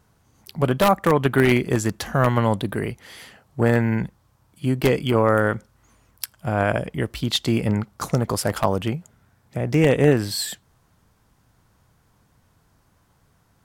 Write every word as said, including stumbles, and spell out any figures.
But a doctoral degree is a terminal degree. When you get your uh, your PhD in clinical psychology, the idea is